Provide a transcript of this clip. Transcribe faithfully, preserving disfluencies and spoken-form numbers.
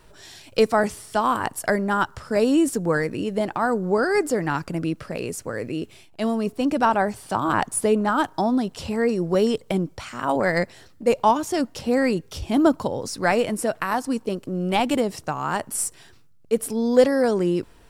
If our thoughts are not praiseworthy, then our words are not going to be praiseworthy. And when we think about our thoughts, they not only carry weight and power, they also carry chemicals, right? And so as we think negative thoughts, it's literally